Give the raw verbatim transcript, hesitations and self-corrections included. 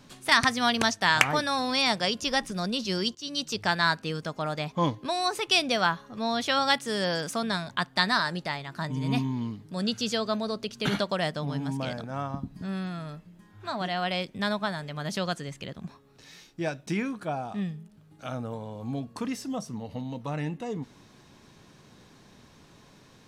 さあ始まりました、はい、このオンエアがいちがつのにじゅういちにちかなっていうところで、うん、もう世間ではもう正月そんなんあったなみたいな感じでね、うんもう日常が戻ってきてるところやと思いますけれども、うん、まあ我々なのかなんでまだ正月ですけれども、いやっていうか、うん、あのもうクリスマスもほんまバレンタインも